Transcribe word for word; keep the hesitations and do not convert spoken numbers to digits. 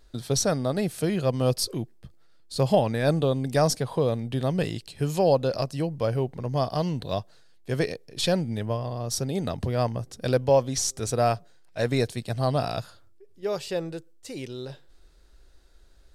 För sen när ni fyra möts upp så har ni ändå en ganska skön dynamik. Hur var det att jobba ihop med de här andra? Jag vet, kände ni varandra sen innan programmet? Eller bara visste sådär, jag vet vilken han är? Jag kände till